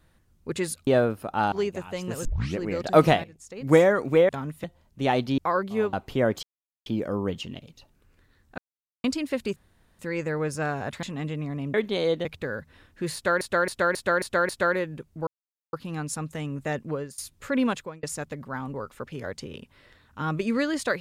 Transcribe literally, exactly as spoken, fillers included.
which is of uh, really the gosh, thing that was actually built in okay. the United States. Where where the idea of a P R T originate? In nineteen fifty-three, there was a, a traction engineer named Victor who started started started started started started working on something that was pretty much going to set the groundwork for P R T. Um, but you really start